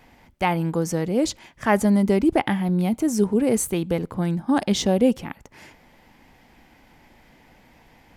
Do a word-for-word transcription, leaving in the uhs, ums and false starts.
در این گزارش خزانه‌داری به اهمیت ظهور استیبل کوین ها اشاره کرد.